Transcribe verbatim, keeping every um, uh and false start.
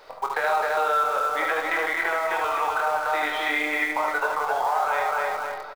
putea să identificăm locații și parte de promovare